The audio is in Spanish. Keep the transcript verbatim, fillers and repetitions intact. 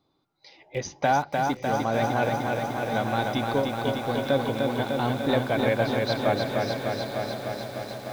Está diplomada en arte dramático y cuenta con una amplia carrera a su espalda.